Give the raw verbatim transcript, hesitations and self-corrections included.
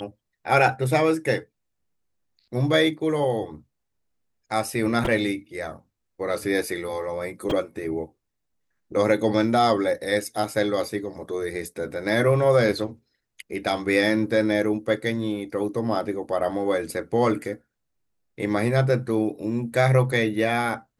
Ahora, tú sabes que un vehículo así, una reliquia, por así decirlo, los vehículos antiguos, lo recomendable es hacerlo así como tú dijiste, tener uno de esos y también tener un pequeñito automático para moverse, porque imagínate tú un carro que ya